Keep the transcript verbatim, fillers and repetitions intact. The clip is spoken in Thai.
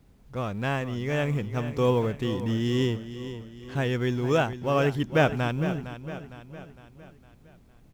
ก่อนหน้านี้ก็ยังเห็นทำตัวปกติดีใครจะไปรู้ล่ะว่าเขาจะคิดแบบนั้น